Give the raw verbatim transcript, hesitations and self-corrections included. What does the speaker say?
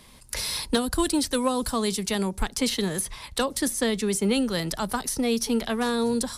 Now, according to the Royal College of General Practitioners, doctors' surgeries in England are vaccinating around